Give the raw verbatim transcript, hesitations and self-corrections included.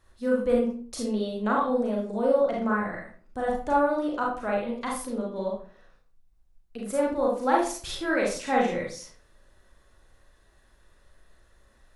You have been to me not only a loyal admirer, but a thoroughly upright and estimable example of life's purest treasures.